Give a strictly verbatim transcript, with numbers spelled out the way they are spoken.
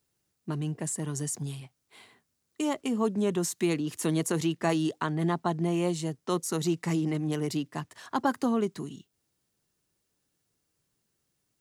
Maminka se rozesměje. Je i hodně dospělých, co něco říkají a nenapadne je, že to, co říkají, neměli říkat. A pak toho litují.